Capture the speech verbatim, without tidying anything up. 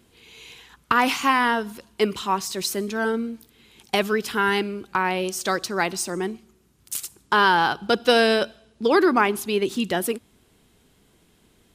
I have imposter syndrome every time I start to write a sermon. Uh, but the Lord reminds me that he doesn't